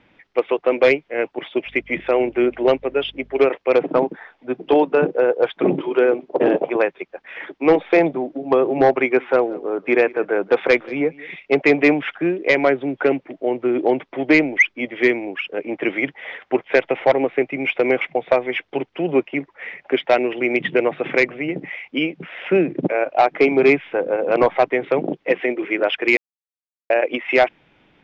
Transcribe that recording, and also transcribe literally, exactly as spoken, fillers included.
passou também uh, por substituição de, de lâmpadas e por a reparação de toda uh, a estrutura uh, elétrica. Não sendo uma, uma obrigação uh, direta da, da freguesia, entendemos que é mais um campo onde, onde podemos e devemos uh, intervir, porque de certa forma sentimos também responsáveis por tudo aquilo que está nos limites da nossa freguesia e se uh, há quem mereça uh, a nossa atenção, é sem dúvida as crianças uh, e se há